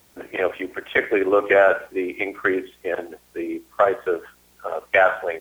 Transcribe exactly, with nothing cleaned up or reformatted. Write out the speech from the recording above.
you know, if you particularly look at the increase in the price of uh, gasoline